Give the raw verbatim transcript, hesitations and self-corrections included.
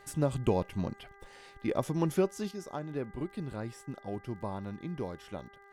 nach Dortmund. Die A fünfundvierzig ist eine der brückenreichsten Autobahnen in Deutschland.